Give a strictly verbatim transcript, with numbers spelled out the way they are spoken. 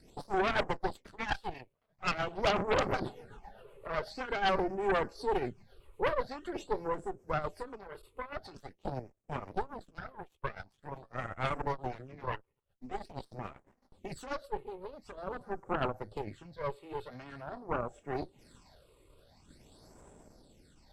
slam at this castle uh, woman uh, set out in New York City. What was interesting was that uh, some of the responses that came from, here was no response from uh, evidently a New York businessman. He says that he meets all of her qualifications as he is a man on Wall Street.